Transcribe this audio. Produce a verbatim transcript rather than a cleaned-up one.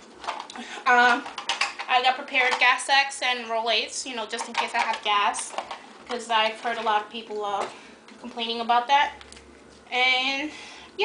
Um, I got prepared Gas X and Rolaids, you know, just in case I have gas, because I've heard a lot of people uh, complaining about that. And